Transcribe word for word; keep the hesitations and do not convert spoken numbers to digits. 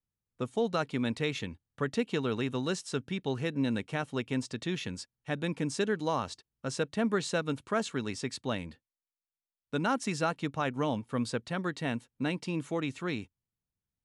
The full documentation, particularly the lists of people hidden in the Catholic institutions, had been considered lost, a September seventh press release explained. The Nazis occupied Rome from September tenth, nineteen forty-three,